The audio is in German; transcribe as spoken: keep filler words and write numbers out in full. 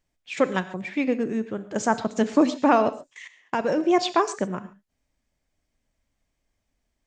stundenlang vorm Spiegel geübt und es sah trotzdem furchtbar aus. Aber irgendwie hat es Spaß gemacht.